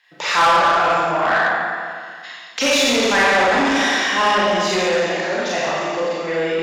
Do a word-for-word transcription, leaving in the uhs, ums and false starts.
Power of More. Kitchen is my program. I'm an intuitive coach. I help people to really